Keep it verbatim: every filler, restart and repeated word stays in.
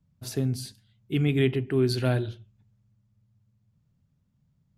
since immigrated to Israel.